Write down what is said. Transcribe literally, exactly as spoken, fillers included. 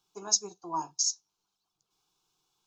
temes virtuals.